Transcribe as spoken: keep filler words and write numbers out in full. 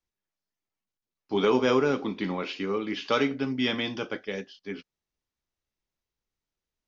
Podeu veure a continuació l'històric d'enviament de paquets des de